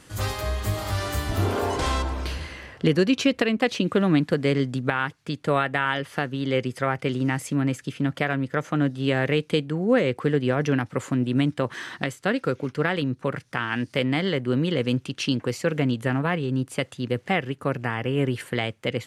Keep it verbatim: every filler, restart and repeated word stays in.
Le dodici e trentacinque è il momento del dibattito ad Alphaville. Ritrovate Lina Simoneschi Finocchiaro al microfono di Rete due e quello di oggi è un approfondimento eh, storico e culturale importante. Nel duemilaventicinque si organizzano varie iniziative per ricordare e riflettere